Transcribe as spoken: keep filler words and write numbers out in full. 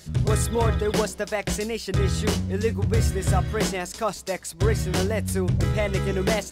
What's more, there was the vaccination issue. Illegal business, our prison has cost the expiration that led to the panic and the mass